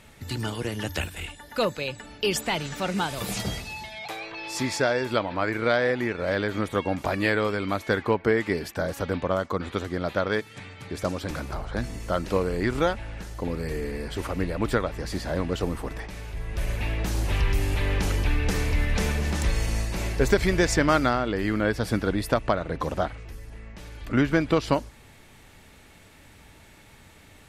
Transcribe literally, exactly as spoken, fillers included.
Última hora en la tarde. COPE. Estar informado. Sisa es la mamá de Israel. Israel es nuestro compañero del Máster COPE, que está esta temporada con nosotros aquí en la tarde. Y estamos encantados, ¿eh? Tanto de Isra como de su familia. Muchas gracias, Sisa, ¿eh? Un beso muy fuerte. Este fin de semana leí una de esas entrevistas para recordar. Luis Ventoso